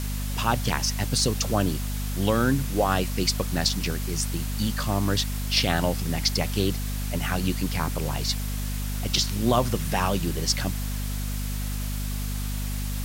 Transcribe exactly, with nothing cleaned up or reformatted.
Podcast, episode twenty. Learn why Facebook Messenger is the e-commerce channel for the next decade and how you can capitalize. I just love the value that has come